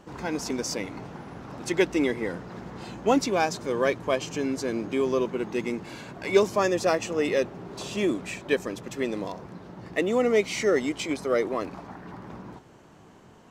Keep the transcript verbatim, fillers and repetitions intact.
kind of seem the same. It's a good thing you're here. Once you ask the right questions and do a little bit of digging, you'll find there's actually a huge difference between them all. And you want to make sure you choose the right one.